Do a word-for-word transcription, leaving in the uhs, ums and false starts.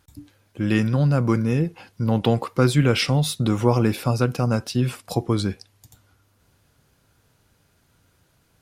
Les non-abonnés n'ont donc pas eu la chance de voir les fins alternatives proposées.